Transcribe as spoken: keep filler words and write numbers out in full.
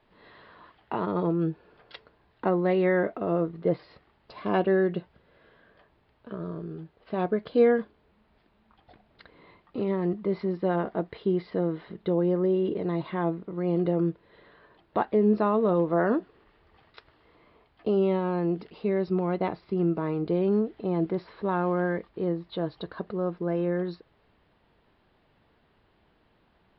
um, a layer of this tattered um, fabric here. And this is a, a piece of doily, and I have random buttons all over. And here's more of that seam binding, and this flower is just a couple of layers